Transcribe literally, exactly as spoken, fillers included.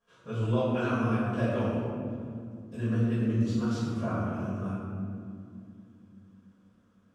There's a lot now, like dead on, and it'd be this massive crowd, and I'm like,